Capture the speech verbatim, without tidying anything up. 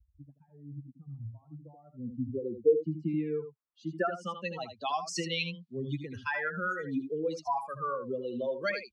She's hired you to become my bodyguard when she's really bitchy to you. She does something like dog sitting where you can hire her and you always offer her a really low rate.